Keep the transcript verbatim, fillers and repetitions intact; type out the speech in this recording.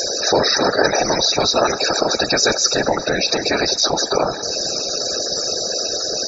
Vorschlag, ein hemmungsloser Angriff auf die Gesetzgebung durch den Gerichtshof dar.